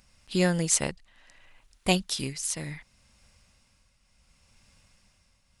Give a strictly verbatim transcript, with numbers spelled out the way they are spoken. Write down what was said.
He only said, "Thank you, sir."